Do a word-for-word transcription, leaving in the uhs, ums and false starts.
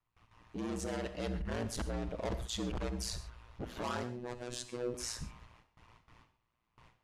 These are enhancement of children's flying motor skills.